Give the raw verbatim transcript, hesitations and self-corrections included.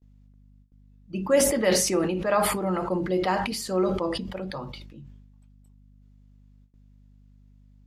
Di queste versioni però furono completati solo pochi prototipi.